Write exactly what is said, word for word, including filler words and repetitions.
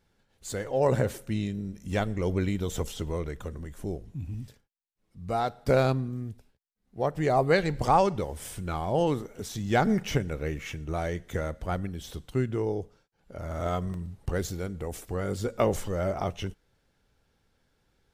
They all have been young global leaders of the World Economic Forum. Mm-hmm. But um, what we are very proud of now, the young generation, like uh, Prime Minister Trudeau, um, President of, Brazil, of uh, Argentina,